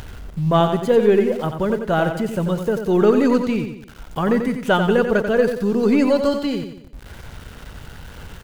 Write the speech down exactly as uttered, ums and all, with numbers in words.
मागच्या वेळी आपण कारची समस्या सोडवली होती आणि ती चांगल्या प्रकारे सुरूही होत होती.